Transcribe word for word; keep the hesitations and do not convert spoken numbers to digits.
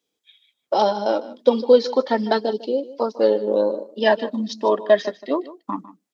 अ, तुमको इसको ठंडा करके और फिर या तो तुम स्टोर कर सकते हो। हाँ, हाँ।